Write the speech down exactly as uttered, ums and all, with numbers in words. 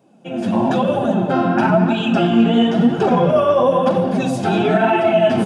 Going, I'll be eating, oh, cause here I am.